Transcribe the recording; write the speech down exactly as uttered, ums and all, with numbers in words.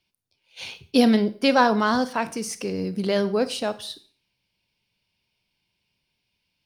Jamen, det var jo meget faktisk, øh vi lavede workshops